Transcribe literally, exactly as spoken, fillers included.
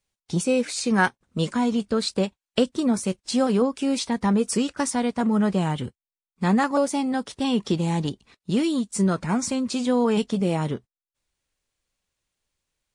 紀政府市が見返りとして駅の設置を要求したため追加されたものである。なな号線の起点駅であり、唯一の単線地上駅である。